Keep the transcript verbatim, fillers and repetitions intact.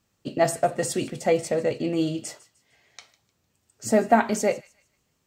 sweetness of the sweet potato that you need. So that is it